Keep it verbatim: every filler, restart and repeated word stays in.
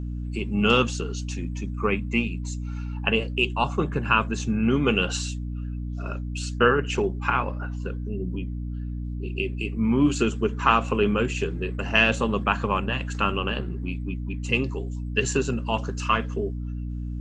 it nerves us to, to great deeds. And it, it often can have this numinous uh, spiritual power that you know, we it, it moves us with powerful emotion. The, the hairs on the back of our neck stand on end. We, we, we tingle. This is an archetypal